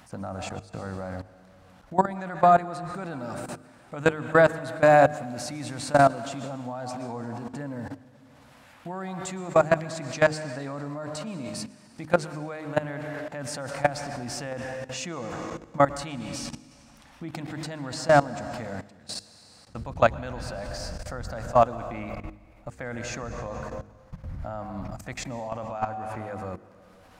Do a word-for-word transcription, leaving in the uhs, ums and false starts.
So not a short story writer. Worrying that her body wasn't good enough, or that her breath was bad from the Caesar salad she'd unwisely ordered at dinner. Worrying, too, about having suggested they order martinis because of the way Leonard had sarcastically said, "Sure, martinis. We can pretend we're Salinger characters." The book like Middlesex, at first I thought it would be a fairly short book, um, a fictional autobiography of a